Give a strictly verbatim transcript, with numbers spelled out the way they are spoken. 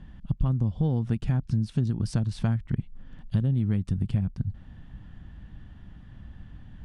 Upon the whole, the captain's visit was satisfactory, at any rate to the captain.